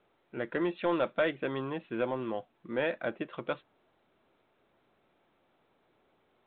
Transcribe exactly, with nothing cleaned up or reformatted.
La commission n'a pas examiné ces amendements, mais, à titre personnel,